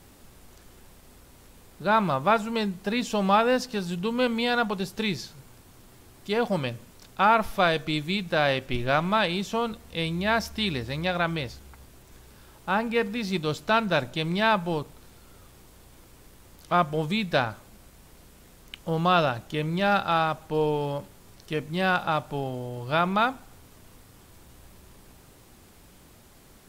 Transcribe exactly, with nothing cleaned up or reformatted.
Γ. Βάζουμε τρεις ομάδες και ζητούμε μία από τις τρεις. Και έχουμε α επί β επί γ ίσον εννιά στήλες, εννιά γραμμές. Αν κερδίσει το στάνταρ και μια από, από β ομάδα και μια από, και μια από γ,